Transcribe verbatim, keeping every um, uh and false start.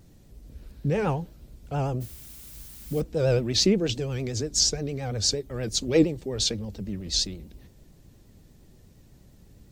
Now, um, what the receiver's doing is it's sending out a, or it's waiting for a signal to be received.